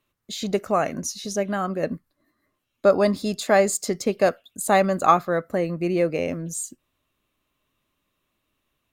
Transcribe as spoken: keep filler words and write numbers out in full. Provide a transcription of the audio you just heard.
she declines. She's like, no, I'm good. But when he tries to take up Simon's offer of playing video games,